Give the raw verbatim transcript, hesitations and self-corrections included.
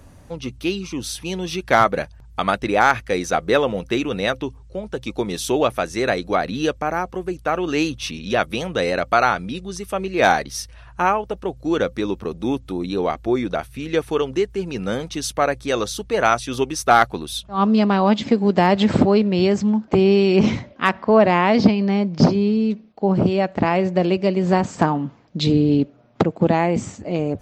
de queijos finos de cabra. A matriarca Isabela Monteiro Neto conta que começou a fazer a iguaria para aproveitar o leite e a venda era para amigos e familiares. A alta procura pelo produto e o apoio da filha foram determinantes para que ela superasse os obstáculos. Então, a minha maior dificuldade foi mesmo ter a coragem, né, de correr atrás da legalização, de procurar é,